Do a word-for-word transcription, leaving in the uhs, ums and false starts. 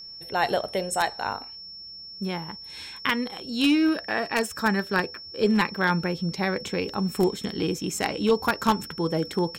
like little things like that. Yeah. And you, uh, as kind of like in that groundbreaking territory, unfortunately, as you say, you're quite comfortable though talking